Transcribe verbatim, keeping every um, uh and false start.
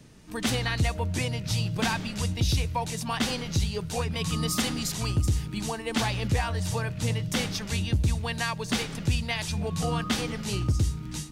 Pretend I never been a G, but I be with the shit, focus my energy, avoid making the semi-squeeze. Be one of them writing ballads for the penitentiary. If you and I was meant to be natural born enemies.